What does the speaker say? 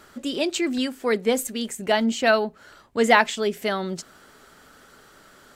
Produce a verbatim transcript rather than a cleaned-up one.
The interview for this week's gun show was actually filmed